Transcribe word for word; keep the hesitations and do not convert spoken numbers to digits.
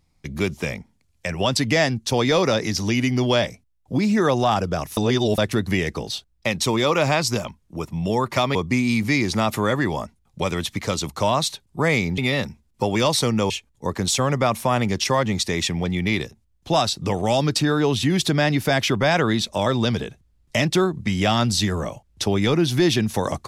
A good thing. And once again, Toyota is leading the way. We hear a lot about fully electric vehicles, and Toyota has them, with more coming. A B E V is not for everyone, whether it's because of cost, range, in. But we also know or concern about finding a charging station when you need it. Plus, the raw materials used to manufacture batteries are limited. Enter Beyond Zero, Toyota's vision for a